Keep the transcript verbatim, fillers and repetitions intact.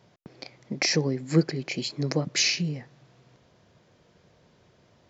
джой выключись ну вообще